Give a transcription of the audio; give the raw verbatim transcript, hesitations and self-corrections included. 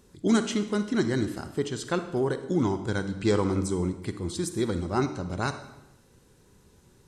Una cinquantina di anni fa fece scalpore un'opera di Piero Manzoni che consisteva in novanta barat...